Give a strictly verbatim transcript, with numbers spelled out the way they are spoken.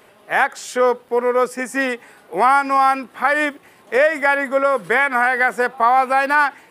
একশো পনেরো CC one one five এই গাড়িগুলো ব্যান হয়ে গেছে, পাওয়া যায় না।